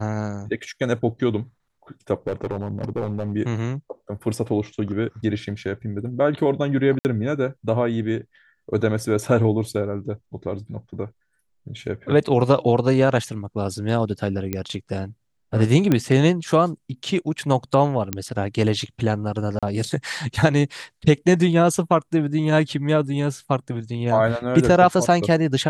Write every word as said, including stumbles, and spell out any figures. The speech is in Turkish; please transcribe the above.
Ha. Bir de küçükken hep okuyordum. Kitaplarda, romanlarda. Ondan bir Hı hı. fırsat oluştuğu gibi girişim şey yapayım dedim. Belki oradan yürüyebilirim yine de. Daha iyi bir ödemesi vesaire olursa herhalde bu tarz bir noktada şey yapıyorum. Evet, orada orada iyi araştırmak lazım ya o detayları gerçekten. Ha, Evet. dediğin gibi senin şu an iki uç noktan var mesela gelecek planlarına dair. Yani tekne dünyası farklı bir dünya, kimya dünyası farklı bir dünya. Aynen Bir öyle. Çok tarafta sanki farklı. hani dışarı